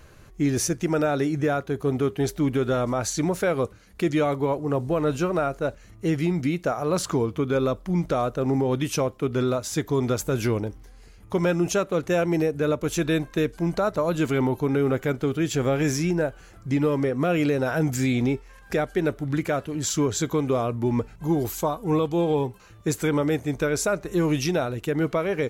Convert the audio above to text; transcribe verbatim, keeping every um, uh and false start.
Il settimanale ideato e condotto in studio da Massimo Ferro, che vi augura una buona giornata e vi invita all'ascolto della puntata numero diciotto della seconda stagione. Come annunciato al termine della precedente puntata, oggi avremo con noi una cantautrice varesina di nome Marilena Anzini, che ha appena pubblicato il suo secondo album Gurfa, un lavoro estremamente interessante e originale che a mio parere